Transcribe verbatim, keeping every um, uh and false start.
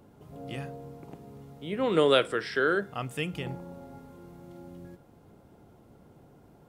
Yeah. You don't know that for sure. I'm thinking.